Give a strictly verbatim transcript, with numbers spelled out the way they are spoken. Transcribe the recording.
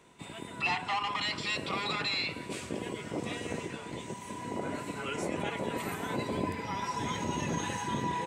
platform number एक से through गाड़ी